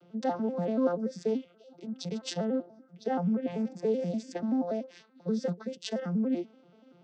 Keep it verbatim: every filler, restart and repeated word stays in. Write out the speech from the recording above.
ndamuwe wabuze ibyicaro byamurenze yahisemo we kuza kwicara muri